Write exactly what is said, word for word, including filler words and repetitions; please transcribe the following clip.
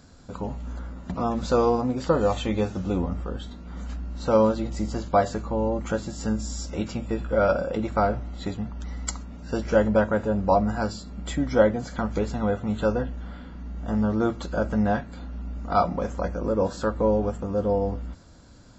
Cool. Um, so let me get started. I'll show you guys the blue one first. So as you can see, it says bicycle, trusted since eighteen eighty-five. Excuse me. It says dragon back right there in the bottom. It has two dragons kind of facing away from each other, and they're looped at the neck um, with like a little circle with a little